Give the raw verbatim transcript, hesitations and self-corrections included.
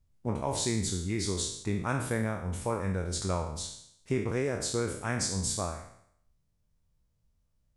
und Aufsehen zu Jesus, dem Anfänger und Vollender des Glaubens. Hebräer zwölf, eins und zwei.